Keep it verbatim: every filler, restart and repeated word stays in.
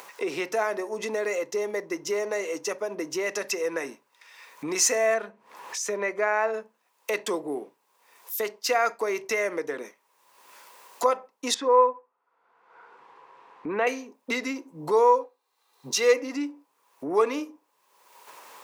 e hitande ujunere e temedde jeenayi e capanɗe jeetati e nayi. Niger, Sénégal e Togo fecca koye temedere. Code I S O nayi ɗiɗi goo jeeɗiɗi woni